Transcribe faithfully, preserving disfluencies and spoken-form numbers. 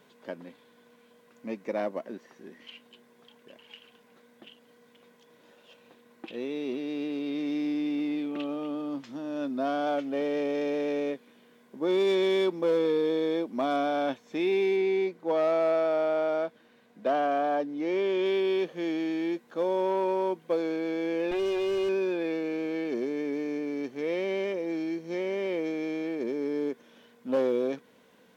ka ne may graba yeah. Hey nane bơ mơ mà si qua đà như hư cô bơ hê hê lệ